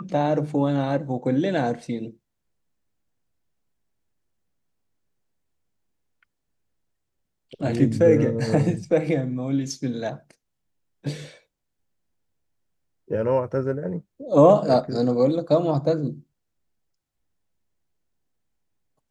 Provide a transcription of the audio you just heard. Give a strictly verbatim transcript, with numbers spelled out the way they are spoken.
انت عارفه وانا عارفه كلنا عارفينه. طيب هتتفاجئ آه، هتتفاجئ لما اقول اسم اللاعب. يعني هو اعتزل يعني؟ اه، متأكد؟ انا بقول لك اه معتزل.